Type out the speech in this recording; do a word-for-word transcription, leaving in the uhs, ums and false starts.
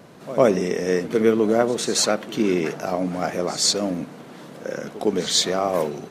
Olha, em primeiro lugar, você sabe que há uma relação comercial